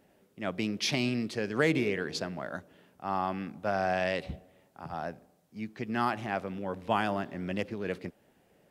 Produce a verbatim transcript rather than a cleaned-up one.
you know, being chained to the radiator somewhere. Um, but uh, you could not have a more violent and manipulative